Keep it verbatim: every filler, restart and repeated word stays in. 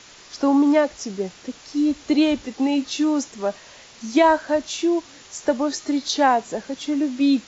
что у меня к тебе такие трепетные чувства. Я хочу с тобой встречаться, хочу любить